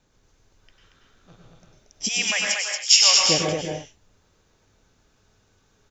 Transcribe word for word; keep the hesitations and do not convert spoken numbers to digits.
тимати чокер